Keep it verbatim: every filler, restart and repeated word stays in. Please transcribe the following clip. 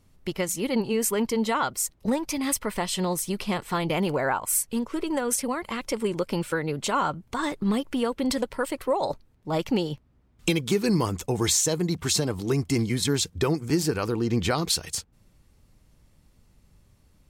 Because you didn't use LinkedIn Jobs. LinkedIn has professionals you can't find anywhere else, including those who aren't actively looking for a new job, but might be open to the perfect role, like me. In a given month, over seventy percent of LinkedIn users don't visit other leading job sites.